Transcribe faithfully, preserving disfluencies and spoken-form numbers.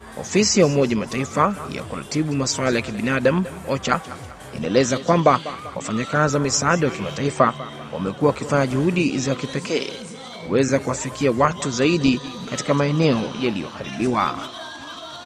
Ofisi ya Umoja Mataifa ya kuratibu masuala ya kibinadamu OCHA inaeleza kwamba wafanyakazi wa misaada wa kimataifa wamekuwa wakifanya juhudi za kipekee kuweza kuwafikia watu zaidi katika maeneo yaliyoharibiwa.